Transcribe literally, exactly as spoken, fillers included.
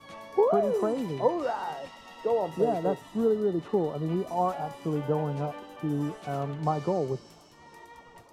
pretty crazy. All right. Go on, please. Yeah, that's really, really cool. I mean, we are actually going up to um, my goal, which